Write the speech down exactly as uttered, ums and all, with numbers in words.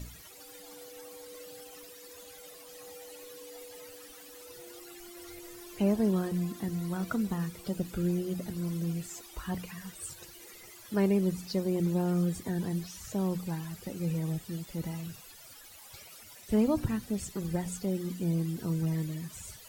Hey everyone, and welcome back to the Breathe and Release podcast. My name is Jillian Rose, and I'm so glad that you're here with me today. Today we'll practice resting in awareness,